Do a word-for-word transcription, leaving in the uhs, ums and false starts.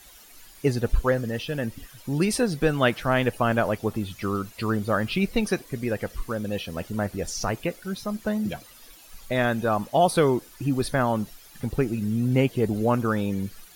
is it a premonition? And Lisa's been like trying to find out like what these dr- dreams are, and she thinks it could be like a premonition, like he might be a psychic or something. Yeah. And um, also, he was found completely naked, wandering